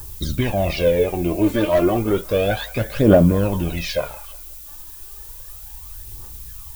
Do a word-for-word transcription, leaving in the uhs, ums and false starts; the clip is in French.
Bérengère ne reverra l'Angleterre qu'après la mort de Richard.